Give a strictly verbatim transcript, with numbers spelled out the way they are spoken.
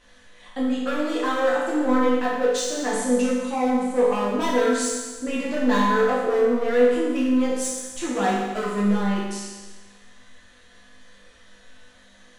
And the early hour of the morning at which the messenger called for our letters made it a matter of ordinary convenience to write overnight.